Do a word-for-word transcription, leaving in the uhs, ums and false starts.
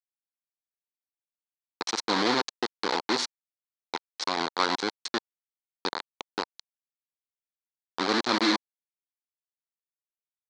Der Monat August zweitausenddreiundsechzig. Und wenn ich an die